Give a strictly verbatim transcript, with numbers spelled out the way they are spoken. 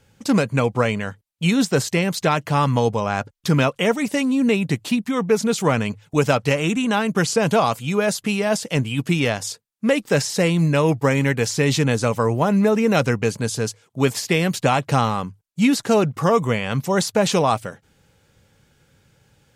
Ultimate no-brainer. Use the Stamps dot com mobile app to mail everything you need to keep your business running with up to eighty-nine percent off U S P S and U P S. Make the same no-brainer decision as over one million other businesses with Stamps dot com. Use code PROGRAM for a special offer.